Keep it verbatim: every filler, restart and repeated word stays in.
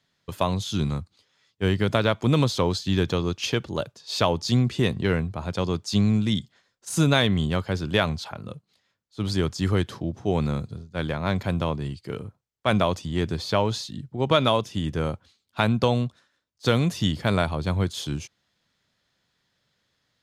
的方式呢，有一个大家不那么熟悉的叫做 chiplet 小晶片，有人把它叫做晶粒，四奈米要开始量产了，是不是有机会突破呢？这是在两岸看到的一个半导体业的消息。不过半导体的寒冬整体看来好像会持续。